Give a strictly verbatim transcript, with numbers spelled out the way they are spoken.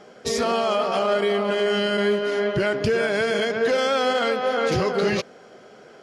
Sarını petek